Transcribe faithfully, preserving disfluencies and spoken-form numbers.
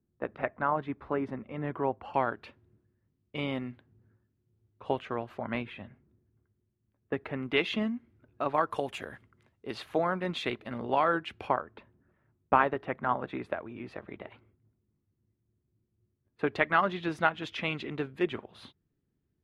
that technology plays an integral part in cultural formation. The condition of our culture is formed and shaped in large part by the technologies that we use every day. So technology does not just change individuals.